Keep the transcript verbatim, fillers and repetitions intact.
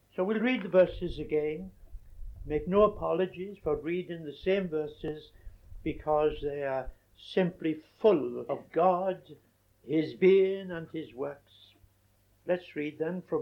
So we'll read the verses again. Make no apologies for reading the same verses, because they are simply full of God, His being and His works. Let's read then from